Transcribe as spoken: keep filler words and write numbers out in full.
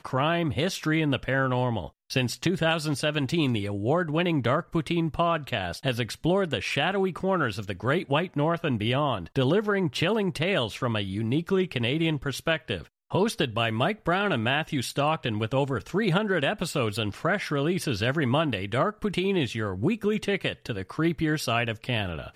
crime, history, and the paranormal. Since two thousand seventeen, the award-winning Dark Poutine podcast has explored the shadowy corners of the Great White North and beyond, delivering chilling tales from a uniquely Canadian perspective. Hosted by Mike Brown and Matthew Stockton with over three hundred episodes and fresh releases every Monday, Dark Poutine is your weekly ticket to the creepier side of Canada.